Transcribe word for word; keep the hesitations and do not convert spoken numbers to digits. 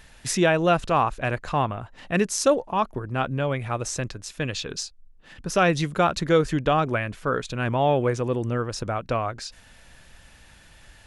You see, I left off at a comma, and it's so awkward not knowing how the sentence finishes. Besides, you've got to go through Dogland first, and I'm always a little nervous about dogs.